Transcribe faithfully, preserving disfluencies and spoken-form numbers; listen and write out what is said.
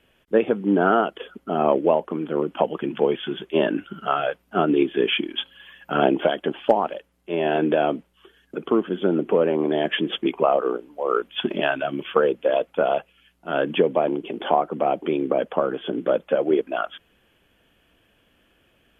they have not uh, welcomed the Republican voices in uh, on these issues. Uh, in fact, have fought it. And um, the proof is in the pudding, and actions speak louder than words. And I'm afraid that uh, uh, Joe Biden can talk about being bipartisan, but uh, we have not.